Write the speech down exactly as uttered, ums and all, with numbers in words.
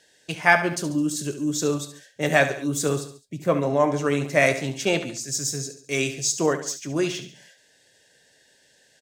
They happened to lose to the Usos and have the Usos become the longest reigning tag team champions. This is a historic situation.